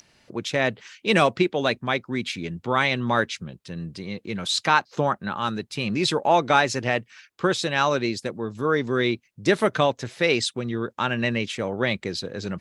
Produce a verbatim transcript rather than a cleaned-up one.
which had, you know, people like Mike Ricci and Brian Marchment and, you know, Scott Thornton on the team. These are all guys that had personalities that were very, very difficult to face when you're on an N H L rink as, a, as an